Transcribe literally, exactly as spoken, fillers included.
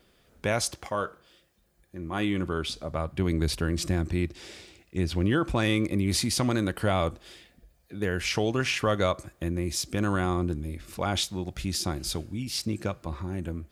best part in my universe about doing this during Stampede is when you're playing and you see someone in the crowd, their shoulders shrug up and they spin around and they flash the little peace sign. So we sneak up behind them